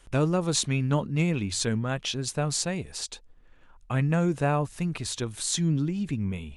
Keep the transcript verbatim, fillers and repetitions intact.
Thou lovest me not nearly so much as thou sayest. I know thou thinkest of soon leaving me,